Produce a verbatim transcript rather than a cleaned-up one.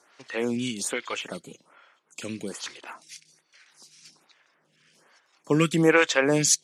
대응이 있을 것이라고 경고했습니다. 볼로디미르 젤렌스키